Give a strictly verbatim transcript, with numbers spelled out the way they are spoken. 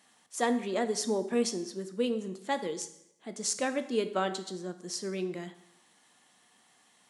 Sundry other small persons with wings and feathers had discovered the advantages of the syringa.